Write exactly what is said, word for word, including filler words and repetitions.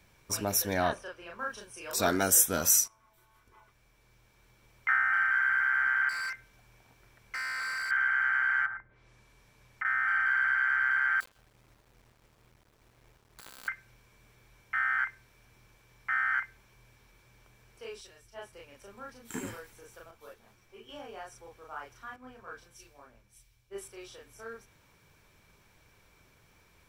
This messed me up. So I missed this. Station is testing its emergency alert system equipment. The E A S will provide timely emergency warnings. This station serves